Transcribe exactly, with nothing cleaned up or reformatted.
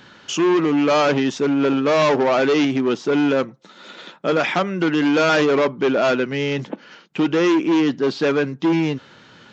Rasulullah sallallahu alayhi wasallam. Alhamdulillahi Rabbil Alameen. Today is the seventeenth